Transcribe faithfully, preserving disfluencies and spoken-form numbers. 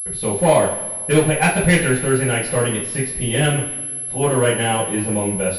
so far. They will play at the Panthers Thursday night starting at six p m Florida right now is among the best